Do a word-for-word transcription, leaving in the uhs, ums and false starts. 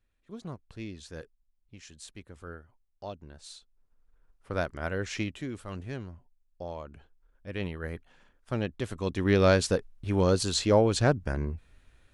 He was not pleased that he should speak of her oddness. For that matter, she too found him odd. At any rate, found it difficult to realize that he was as he always had been.